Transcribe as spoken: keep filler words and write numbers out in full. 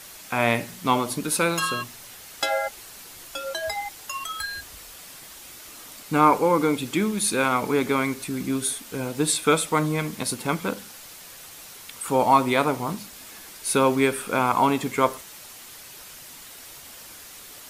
a normal synthesizer. So now what we're going to do is uh, we are going to use uh, this first one here as a template for all the other ones. So we have uh, only to drop